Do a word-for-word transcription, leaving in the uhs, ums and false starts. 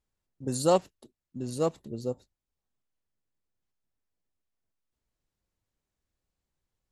بالظبط بالظبط بالظبط.